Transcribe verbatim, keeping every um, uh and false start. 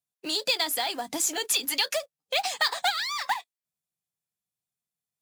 見てなさい、私の実力。え、あ、あ